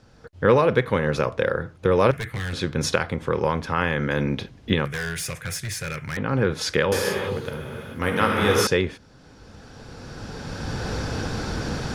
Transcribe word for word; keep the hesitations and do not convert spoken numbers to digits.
There are a lot of Bitcoiners out there. There are a lot of Bitcoiners who've been stacking for a long time, and you know their self-custody setup might not have scaled with them. It might not be as safe.